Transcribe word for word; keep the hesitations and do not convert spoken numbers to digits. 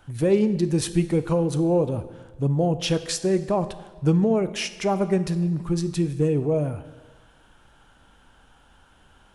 Vain did the speaker call to order. The more checks they got, the more extravagant and inquisitive they were.